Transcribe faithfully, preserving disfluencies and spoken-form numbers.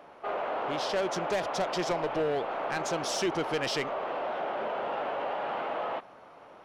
He showed some deft touches on the ball and some super finishing.